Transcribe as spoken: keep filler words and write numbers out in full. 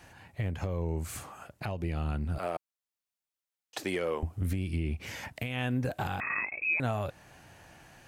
and Hove, Albion, uh, to the O, V E, and uh, you know,